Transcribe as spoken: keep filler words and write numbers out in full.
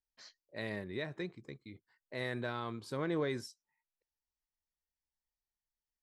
And yeah, thank you, thank you. And um, so anyways,